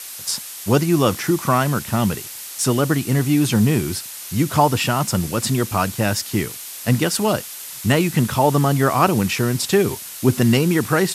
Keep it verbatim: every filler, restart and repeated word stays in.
Whether you love true crime or comedy, celebrity interviews or news, you call the shots on what's in your podcast queue. And guess what? Now you can call them on your auto insurance too with the Name Your Price